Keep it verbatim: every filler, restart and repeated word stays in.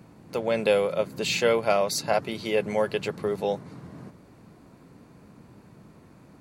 the window of the show house, happy he had mortgage approval.